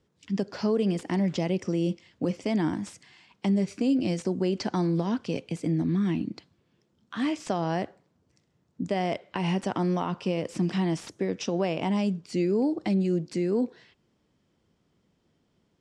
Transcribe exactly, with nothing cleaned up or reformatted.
The coding is energetically within us. And the thing is, the way to unlock it is in the mind. I thought that I had to unlock it some kind of spiritual way. And I do, and you do.